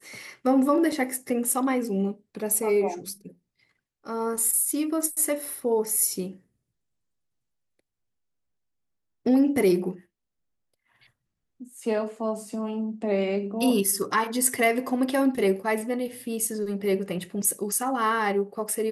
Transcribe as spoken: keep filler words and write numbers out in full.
Vamos, vamos deixar que tem só mais uma para Tá ser bom. justa. Ah, se você fosse um emprego, Se eu fosse um emprego, isso, aí descreve como que é o emprego, quais benefícios o emprego tem, tipo um sa- o salário, qual que seria